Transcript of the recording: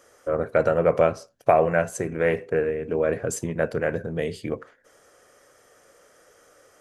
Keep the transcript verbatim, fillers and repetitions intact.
rescatando capaz fauna silvestre de lugares así naturales de México.